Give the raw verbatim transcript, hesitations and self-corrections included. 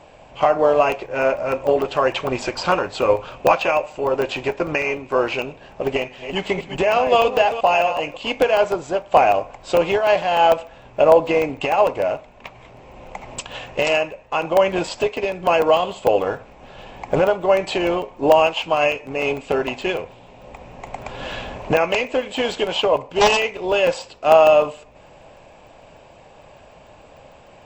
hardware like uh, an old Atari twenty-six hundred. So watch out for that you get the main version of the game. You can download that file and keep it as a zip file. So here I have an old game, Galaga, and I'm going to stick it in my ROMs folder, and then I'm going to launch my main thirty-two. Now main thirty-two is going to show a big list of